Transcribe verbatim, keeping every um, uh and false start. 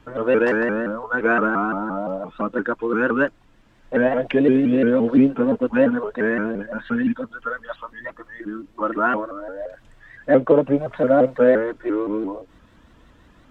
avere una gara fatta al Capoverde, e anche lì ho vinto, andata bene, perché essere lì con tutta la mia famiglia che mi guardavano è ancora più emozionante, più